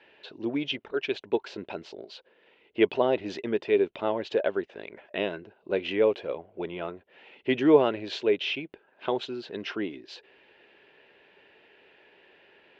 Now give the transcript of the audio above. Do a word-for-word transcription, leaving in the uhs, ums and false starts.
Luigi purchased books and pencils. He applied his imitative powers to everything, and, like Giotto, when young, he drew on his slate sheep, houses, and trees.